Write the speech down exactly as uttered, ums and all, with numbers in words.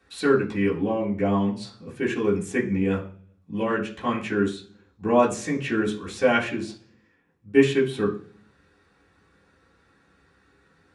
absurdity of long gowns, official insignia, large tonsures, broad cinctures or sashes, bishops or